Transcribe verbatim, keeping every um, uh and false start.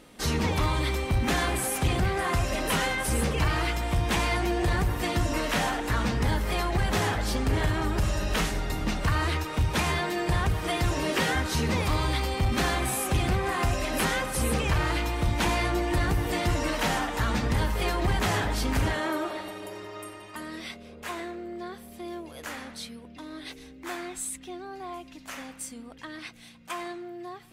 You on my skin like a tattoo. I am nothing.